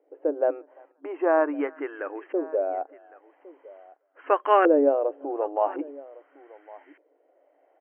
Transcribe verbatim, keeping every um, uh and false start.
وسلم بجارية له سوداء، فقال: يا رسول الله،